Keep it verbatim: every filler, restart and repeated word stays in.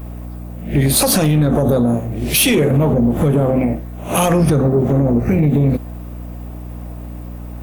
ဒီဆက်ဆံရေးနဲ့ပတ်သက်လာရှိရတဲ့နောက်ကမခွဲကြဘဲနဲ့အားလုံးကျွန်တော်တို့ကတော့ဖိနေနေ